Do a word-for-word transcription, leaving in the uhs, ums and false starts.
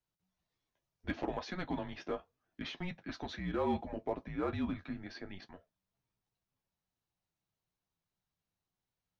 De formación economista, Schmidt es considerado como partidario del keynesianismo.